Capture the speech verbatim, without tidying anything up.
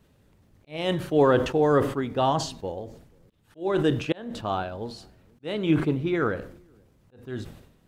and for a Torah-free gospel for the Gentiles, then you can hear it. That there's